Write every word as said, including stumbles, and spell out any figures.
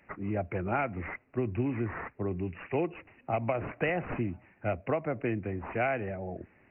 e apenados, produz esses produtos todos, abastece a própria penitenciária,